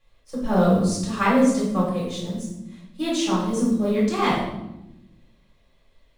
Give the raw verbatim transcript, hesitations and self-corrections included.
Suppose, to hide his defalcations, he had shot his employer dead.